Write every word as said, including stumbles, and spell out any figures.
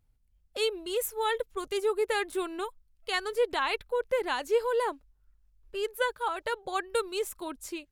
এই miss world প্রতিযোগিতার জন্য কেন যে ডায়েট করতে রাজি হলাম! পিৎজা খাওয়াটা বড্ড মিস করছি।